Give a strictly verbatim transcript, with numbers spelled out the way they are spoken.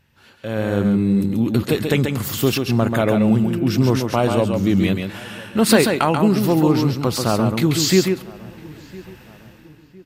Um, tenho professores que me marcaram muito, os meus pais, obviamente. Não sei, alguns valores me passaram que eu cedo